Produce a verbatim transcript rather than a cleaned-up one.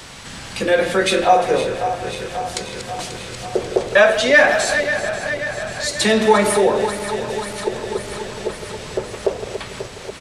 Kinetic friction uphill. F G X is ten point four.